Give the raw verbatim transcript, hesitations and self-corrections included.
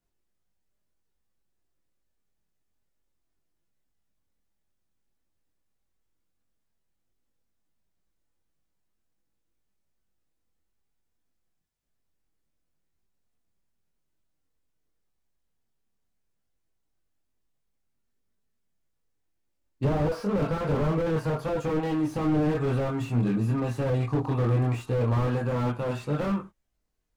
Ya aslında kanka ben böyle satranç oynayan insanlara hep özenmişimdir. Bizim mesela ilkokulda benim işte mahalleden arkadaşlarım